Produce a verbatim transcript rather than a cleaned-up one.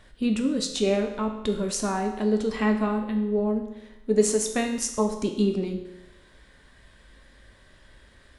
He drew his chair up to her side, a little haggard and worn with the suspense of the evening.